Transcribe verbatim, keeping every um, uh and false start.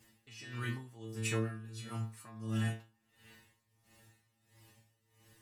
removal of the children of Israel from the land.